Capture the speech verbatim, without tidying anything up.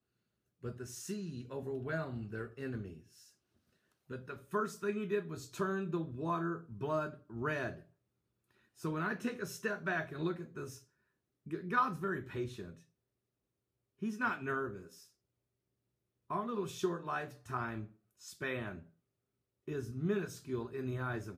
But the sea overwhelmed their enemies. But the first thing he did was turn the water blood red. So when I take a step back and look at this, God's very patient. He's not nervous. Our little short lifetime span is minuscule in the eyes of